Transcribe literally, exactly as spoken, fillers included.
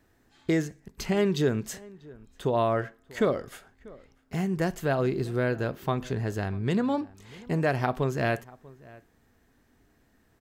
is tangent to our curve. And that value is where the function has a minimum, and that happens at